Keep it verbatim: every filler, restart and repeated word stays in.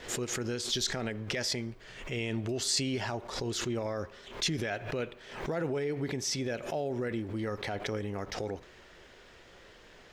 foot for this, just kind of guessing, and we'll see how close we are to that. But right away, we can see that already we are calculating our total.